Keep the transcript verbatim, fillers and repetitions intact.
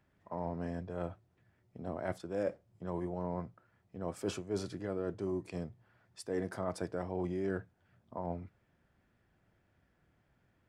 Um, and, uh, you know, after that, you know, we went on, you know, official visit together at Duke and stayed in contact that whole year. Um,